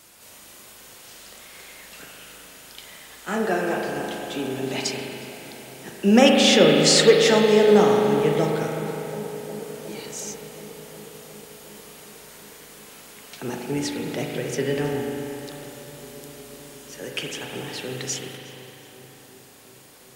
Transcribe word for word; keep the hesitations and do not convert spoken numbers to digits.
I'm going up to that, Gina and Betty. Make sure you switch on the alarm when you lock up. Yes. I'm having this room decorated at all, so the kids have a nice room to sleep.